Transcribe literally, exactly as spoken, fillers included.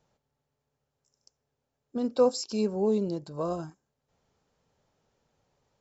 ментовские войны два